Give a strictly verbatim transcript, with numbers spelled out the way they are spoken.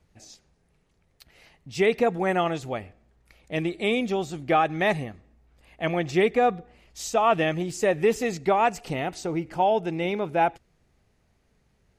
Jacob went on his way, and the angels of God met him. And when Jacob saw them, he said, "This is God's camp." So he called the name of that